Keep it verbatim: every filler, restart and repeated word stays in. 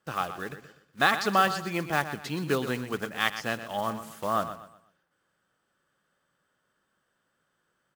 The hybrid maximizes the impact of team building with an accent on fun.